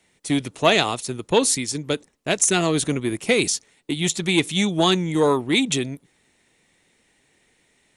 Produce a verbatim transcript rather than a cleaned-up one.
to the playoffs and the postseason, but that's not always going to be the case. It used to be if you won your region,